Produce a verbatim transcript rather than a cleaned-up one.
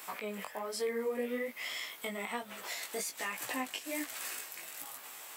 walk-in closet or whatever, and I have this backpack here.